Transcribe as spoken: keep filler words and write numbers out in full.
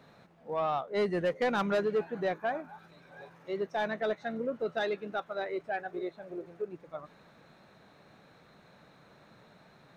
Wow, এই যে দেখেন আমরা যদি একটু দেখাই, এই যে চায়না কালেকশন গুলো, তো চাইলে কিন্তু আপনারা এই চায়না ভেরিয়েশন গুলো কিন্তু নিতে পারবেন।